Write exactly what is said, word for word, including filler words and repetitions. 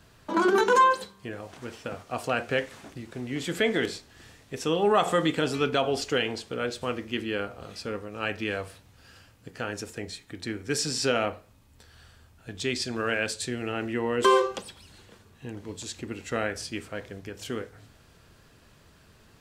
You know, with uh, a flat pick, you can use your fingers. It's a little rougher because of the double strings, but I just wanted to give you a, a sort of an idea of the kinds of things you could do. This is uh, a Jason Mraz tune, I'm Yours, and we'll just give it a try and see if I can get through it.